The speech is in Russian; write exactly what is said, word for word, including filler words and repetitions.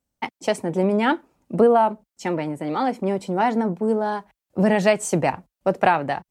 Честно, для меня было, чем бы я ни занималась, мне очень важно было выражать себя. Вот правда.